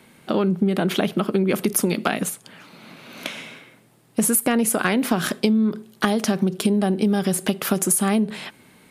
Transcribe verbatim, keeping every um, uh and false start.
und mir dann vielleicht noch irgendwie auf die Zunge beiß. Es ist gar nicht so einfach, im Alltag mit Kindern immer respektvoll zu sein.